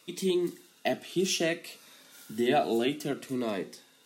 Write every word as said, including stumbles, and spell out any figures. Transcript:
Meeting Abhishek there later tonight.